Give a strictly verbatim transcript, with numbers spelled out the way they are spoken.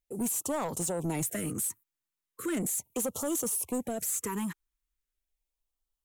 we still deserve nice things. Quince is a place to scoop up stunning